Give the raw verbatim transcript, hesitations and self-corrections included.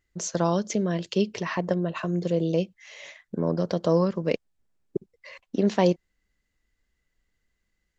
صراعاتي مع الكيك لحد ما الحمد لله الموضوع تطور وبقى ينفع